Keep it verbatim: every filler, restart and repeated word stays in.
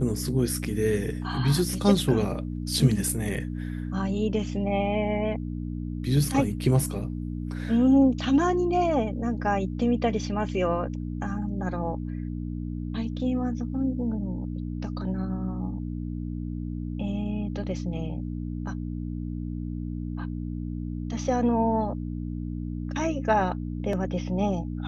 うのすごい好きで、美ああ、術美術館。鑑賞が趣味でうん。すね。ああ、いいですね。美術館はい。行きますか？うん、たまにね、なんか行ってみたりしますよ。なんだろう。最近はどこに行ったかな。えーとですね。あ、あ、私あの、絵画ではですね、